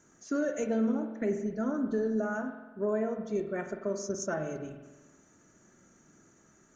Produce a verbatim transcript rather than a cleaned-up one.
fut également président de la Royal Geographical Society.